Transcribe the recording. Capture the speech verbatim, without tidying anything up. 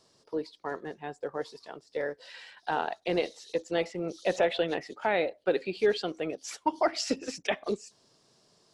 police department has their horses downstairs, uh, and it's it's nice and it's actually nice and quiet. But if you hear something, it's the horses downstairs.